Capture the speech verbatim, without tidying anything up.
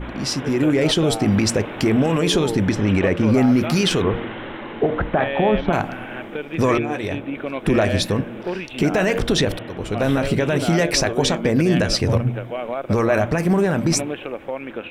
εισιτηρίου για είσοδο στην πίστα και μόνο είσοδο στην πίστα την Κυριακή, γενική είσοδο, οκτακόσια δολάρια τουλάχιστον, και ήταν έκπτωση αυτό το ποσό. Ήταν, αρχικά ήταν χίλια εξακόσια πενήντα σχεδόν δολάρια, απλά και μόνο για να μπει